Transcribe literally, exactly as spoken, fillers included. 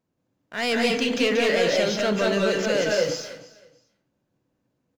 I am meeting Carol at Shelton Boulevard first.